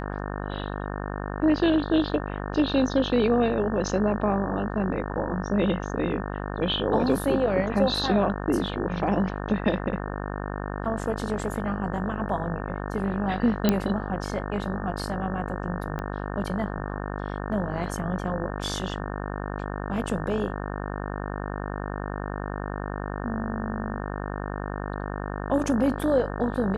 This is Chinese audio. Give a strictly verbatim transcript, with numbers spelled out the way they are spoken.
但是就是就是就是因为我现在爸爸妈妈在美国，所以所以就是我哦，就不不所以有人太需做饭了，要自己煮饭。对。他们说这就是非常好的妈宝女，就是说有什么好吃有什么好吃的，妈妈都给你准备，我觉得很好。那我来想一想我吃什么，我还准备，嗯，哦，我准备做，我准备